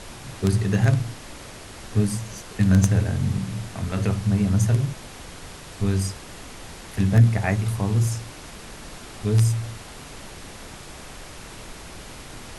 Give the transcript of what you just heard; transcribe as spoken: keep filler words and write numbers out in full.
جزء ذهب، جزء مثلا عملات رقمية مثلا، جزء في البنك عادي خالص، جزء